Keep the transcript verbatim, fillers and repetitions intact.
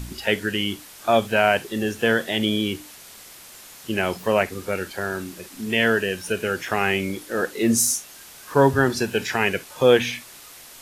integrity of that, and is there any, you know, for lack of a better term, like narratives that they're trying, or ins- programs that they're trying to push